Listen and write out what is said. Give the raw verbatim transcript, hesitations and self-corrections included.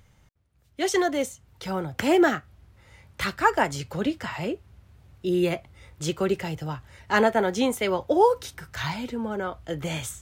吉野です。今日のテーマ、たかが自己理解？いいえ、自己理解とはあなたの人生を大きく変えるものです。